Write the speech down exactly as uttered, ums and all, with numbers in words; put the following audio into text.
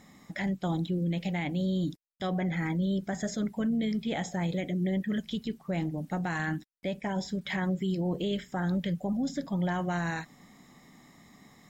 ขั้นตอนอยู่ในขณะนี้ต่อปัญหานี้ประชาชนคนหนึ่งที่อาศัยและดำเนินธุรกิจอยู่แขวงหลวงพระบางได้กล่าวสู่ทาง วี โอ เอ ฟังถึงความรู้สึกของลาวา